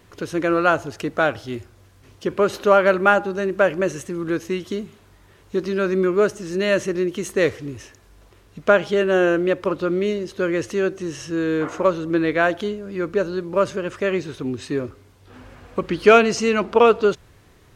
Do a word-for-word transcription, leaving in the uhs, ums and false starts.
εκτός αν κάνω λάθος και υπάρχει. Και πώς το άγαλμά του δεν υπάρχει μέσα στη βιβλιοθήκη, διότι είναι ο δημιουργός της νέας ελληνικής τέχνης. Υπάρχει ένα, μια προτομή στο εργαστήριο της ε, Φρόσος Μενεγάκη, η οποία θα την πρόσφερε ευχαρίστως στο μουσείο. Ο Πικιώνης είναι ο πρώτος